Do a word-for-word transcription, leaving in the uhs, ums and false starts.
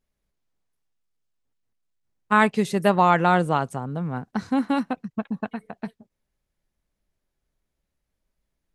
Her köşede varlar zaten, değil mi?